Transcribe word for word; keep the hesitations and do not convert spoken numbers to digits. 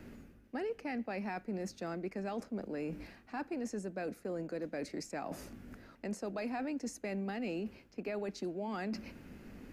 Money can't buy happiness, John, because ultimately, happiness is about feeling good about yourself. And so by having to spend money to get what you want,